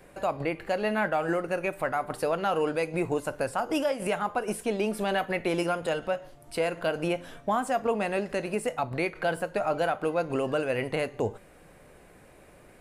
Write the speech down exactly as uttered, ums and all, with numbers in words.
तो अपडेट कर लेना डाउनलोड करके फटाफट से, वरना रोल बैक भी हो सकता है। साथ ही गाइस यहाँ पर इसके लिंक्स मैंने अपने टेलीग्राम चैनल पर शेयर कर दिए, वहाँ से आप लोग मैनुअली तरीके से अपडेट कर सकते हो अगर आप लोग का ग्लोबल वेरिएंट है तो।